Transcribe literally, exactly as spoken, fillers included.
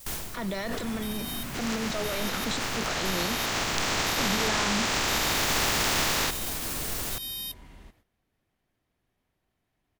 ada temen temen cowok yang aku suka ini bilang,